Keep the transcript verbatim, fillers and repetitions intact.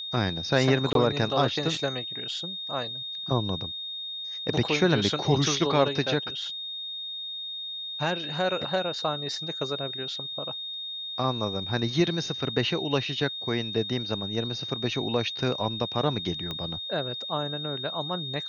Aynen. Sen Sen yirmi coin dolarken yirmi dolarken açtın. işleme giriyorsun. Aynen. Anladım. E Bu peki coin şöyle mi? Bir diyorsun otuz kuruşluk dolara gider artacak. diyorsun. Her her her saniyesinde kazanabiliyorsun para. Anladım. Hani yirmi sıfır beşe ulaşacak coin dediğim zaman yirmi sıfır beşe ulaştığı anda para mı geliyor bana? Evet, aynen öyle ama ne